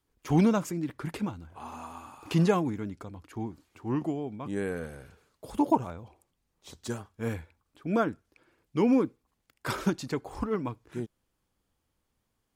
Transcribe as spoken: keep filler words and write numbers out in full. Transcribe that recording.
조는 학생들이 그렇게 많아요. 아. 긴장하고 이러니까 막 조, 졸고 막 예. 코도 골아요. 진짜? 예. 정말 너무 진짜 코를 막